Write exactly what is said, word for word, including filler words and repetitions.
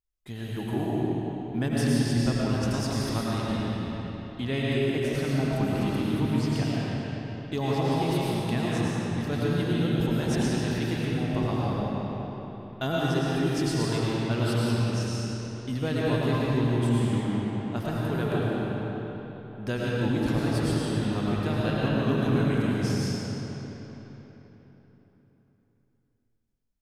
Kyoko, même si ce n'est pas pour l'instant ce qu'il fera dans les pays. Il a été extrêmement prolifique au niveau musical. Et en janvier soixante-quinze, il va tenir une autre promesse qu'il avait fait quelques mois auparavant. Un des étudiants de ses soirées à Los Angeles. Il va aller voir David Bowie au studio afin de collaborer. David Bowie travaille sur ce studio à plus tard l'album Look Americans.